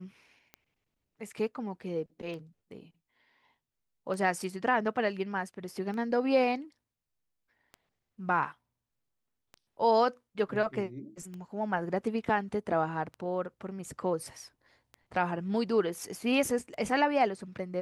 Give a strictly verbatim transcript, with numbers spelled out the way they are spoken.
Es que como que depende. O sea, si estoy trabajando para alguien más, pero estoy ganando bien, va. O yo creo Ok. que es mo- como más gratificante trabajar por, por mis cosas. Trabajar muy duro. Es- sí, esa es, esa es la vida de los emprendedores.